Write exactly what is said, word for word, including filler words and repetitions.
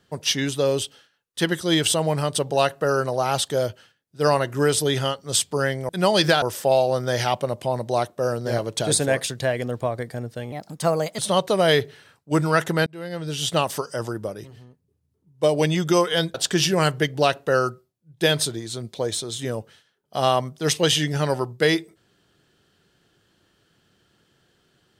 don't choose those. Typically, if someone hunts a black bear in Alaska, they're on a grizzly hunt in the spring, and only that or fall, and they happen upon a black bear and they yeah, have a tag. Just an extra tag in their pocket kind of thing. Yeah, totally. It's not that I wouldn't recommend doing them. It's just not for everybody. Mm-hmm. But when you go, and it's because you don't have big black bear densities in places, you know, um, there's places you can hunt over bait.